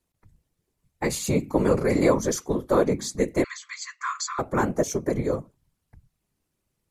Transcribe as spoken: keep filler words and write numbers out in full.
Així com els relleus escultòrics de temes vegetals a la planta superior.